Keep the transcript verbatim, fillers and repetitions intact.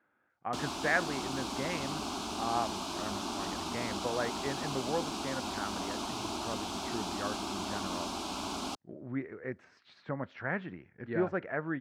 Because uh, sadly, in this game, um, or I'm not calling it a game, but like in, in the world of stand-up comedy, I think it's probably true of the arts in general. We it's so much tragedy. It yeah. feels like every